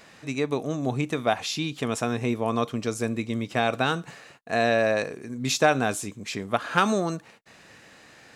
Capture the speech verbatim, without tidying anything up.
دیگه به اون محیط وحشی که مثلا حیوانات اونجا زندگی میکردن بیشتر نزدیک میشیم و همون